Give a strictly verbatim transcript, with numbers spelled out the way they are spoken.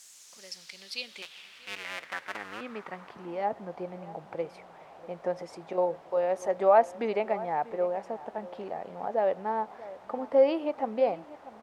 Corazón que no siente. Y la verdad para mí mi tranquilidad no tiene ningún precio. Entonces si yo voy a, estar, yo voy a vivir engañada, pero voy a estar tranquila y no vas a ver nada, como te dije también,